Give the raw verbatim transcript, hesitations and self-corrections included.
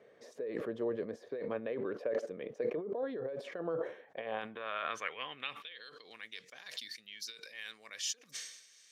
State for Georgia, Mississippi State, my neighbor texted me. It's like, can we borrow your hedge trimmer? And uh, I was like, well, I'm not there, but when I get back, you can use it. And what I should have